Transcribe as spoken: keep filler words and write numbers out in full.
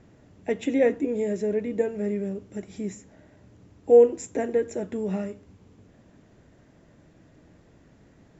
Actually, I think he has already done very well, but his own standards are too high.